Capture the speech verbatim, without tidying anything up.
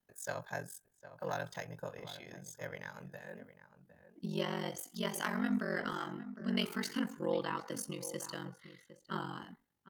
itself has a lot of technical issues every now and then. Yes, yes. I remember um, when they first kind of rolled out this new system, uh,